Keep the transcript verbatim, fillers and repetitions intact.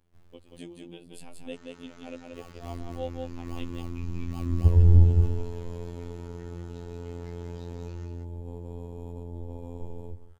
What to do business, how to make make how to manage it, how to roll, how to make make.